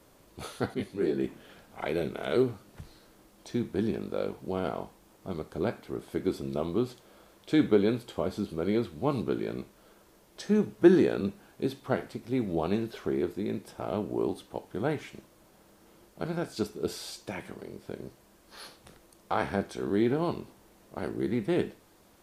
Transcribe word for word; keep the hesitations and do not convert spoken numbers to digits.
I mean, really, I don't know. Two billion, though. Wow. I'm a collector of figures and numbers. Two billion's twice as many as one billion. Two billion is practically one in three of the entire world's population. I mean, that's just a staggering thing. I had to read on. I really did.